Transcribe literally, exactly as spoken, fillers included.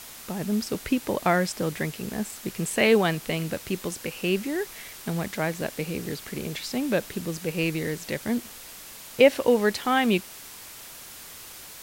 by them. So people are still drinking this. We can say one thing, but people's behavior and what drives that behavior is pretty interesting, but people's behavior is different. If over time you